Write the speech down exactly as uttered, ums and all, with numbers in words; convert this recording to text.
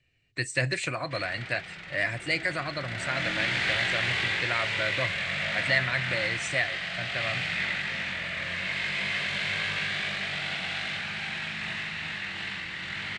تستهدفش العضله. يعني انت آه، هتلاقي كذا عضله مساعده، فاهم؟ انت مثلا ممكن تلعب ظهر، هتلاقي معاك بقى الساعد، فانت ما...